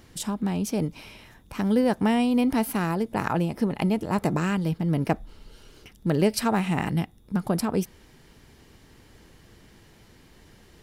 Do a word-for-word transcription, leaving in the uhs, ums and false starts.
ชอบไหมเช่นทางเลือกไหมเน้นภาษาหรือเปล่าอะไรเงี้ยคือมันอันนี้แล้วแต่บ้านเลยมันเหมือนกับเหมือนเลือกชอบอาหารน่ะบางคนชอบ